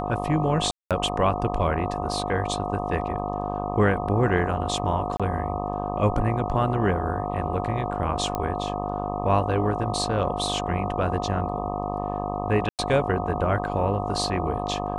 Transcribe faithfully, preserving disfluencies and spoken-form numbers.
A few more steps brought the party to the skirts of the thicket, where it bordered on a small clearing, opening upon the river and looking across which, while they were themselves screened by the jungle, they discovered the dark hall of the Sea Witch,